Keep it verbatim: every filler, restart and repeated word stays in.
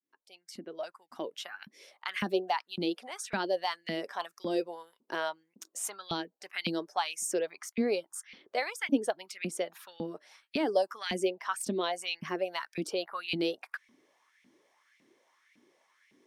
to the local culture and having that uniqueness rather than the kind of global, um, similar, depending on place sort of experience. There is, I think, something to be said for, yeah, localizing, customizing, having that boutique or unique.